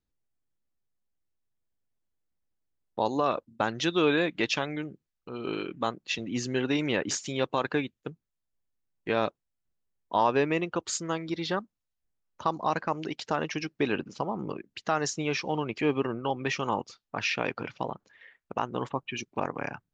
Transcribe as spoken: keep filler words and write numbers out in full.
Valla bence de öyle. Geçen gün e, ben şimdi İzmir'deyim ya, İstinye Park'a gittim. Ya A V M'nin kapısından gireceğim. Tam arkamda iki tane çocuk belirdi, tamam mı? Bir tanesinin yaşı on on iki, öbürünün on beş on altı aşağı yukarı falan. Benden ufak çocuklar bayağı.